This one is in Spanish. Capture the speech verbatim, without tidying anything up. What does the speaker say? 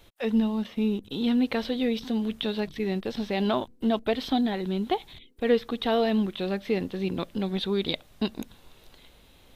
Eh, No, sí, y en mi caso yo he visto muchos accidentes, o sea, no, no personalmente, pero he escuchado de muchos accidentes y no, no me subiría. Mm, mm.